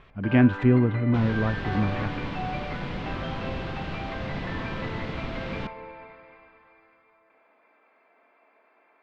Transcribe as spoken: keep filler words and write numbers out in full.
I began to feel that her married life was not happy.